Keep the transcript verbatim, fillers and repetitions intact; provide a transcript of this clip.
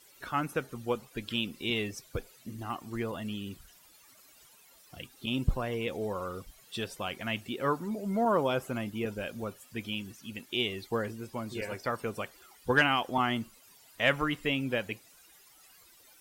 concept of what the game is, but not real any like gameplay or just like an idea, or more or less an idea that what the game is even is. Whereas this one's just yeah. like Starfield's like, we're gonna outline everything that the